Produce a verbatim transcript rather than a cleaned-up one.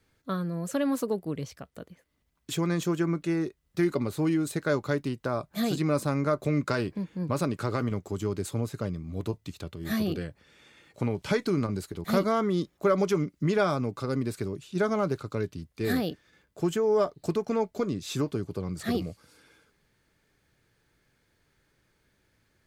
あのそれもすごく嬉しかったです。少年少女向けというか、まあ、そういう世界を描いていた辻村さんが今回、はいうんうん、まさに鏡の古城でその世界に戻ってきたということで、はい、このタイトルなんですけど、鏡、はい、これはもちろんミラーの鏡ですけどひらがなで書かれていて、はい、古城は孤独の孤に城ということなんですけども、はい